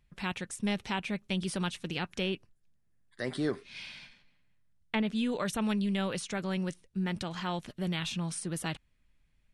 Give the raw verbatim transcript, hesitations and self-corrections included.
Patrick Smith. Patrick, thank you so much for the update. Thank you. And if you or someone you know is struggling with mental health, the National Suicide